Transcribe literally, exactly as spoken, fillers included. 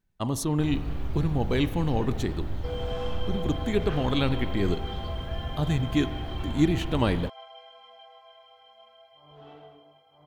ആമസോണിൽ ഒരു mobile phone order ചെയ്തു. ഒരു വൃത്തികെട്ട മോഡലാണ് കിട്ടിയത്. അതെനിക്ക് തീരെ ഇഷ്ടമായില്ല.